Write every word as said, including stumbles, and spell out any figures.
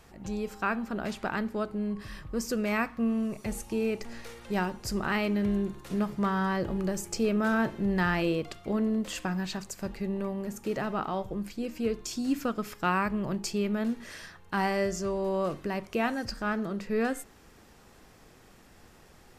die Fragen von euch beantworten, wirst du merken, es geht ja zum einen nochmal um das Thema Neid und Schwangerschaftsverkündung. Es geht aber auch um viel, viel tiefere Fragen und Themen. Also bleib gerne dran und hörst.